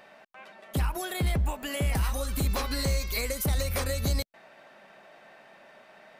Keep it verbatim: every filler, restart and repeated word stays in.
क्या बोल रहे ने बबले, क्या बोलती पब्लिक, एड़े चले करेगी